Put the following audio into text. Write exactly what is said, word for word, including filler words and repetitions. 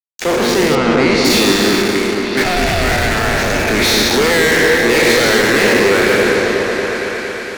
Focusing on these two, we square the x-y